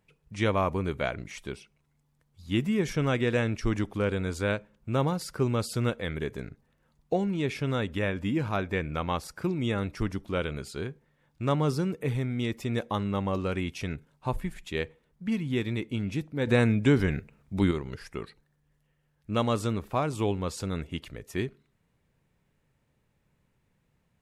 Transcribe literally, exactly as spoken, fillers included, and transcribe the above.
cevabını vermiştir. Yedi yaşına gelen çocuklarınıza namaz kılmasını emredin. On yaşına geldiği halde namaz kılmayan çocuklarınızı, namazın ehemmiyetini anlamaları için hafifçe bir yerini incitmeden dövün buyurmuştur. Namazın farz olmasının hikmeti,